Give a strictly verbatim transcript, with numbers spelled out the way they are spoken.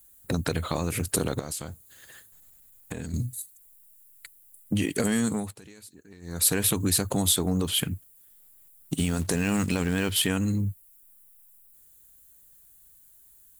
Tanto alejado del resto de la casa. Em, y a mí me gustaría eh, hacer eso quizás como segunda opción y mantener un- la primera opción